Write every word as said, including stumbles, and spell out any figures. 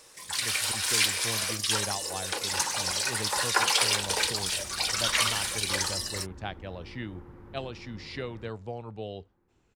this is going to be a great outlier for this team. It is a perfect storm of sorts, but that's not going to be the best way to attack L S U. L S U showed they're vulnerable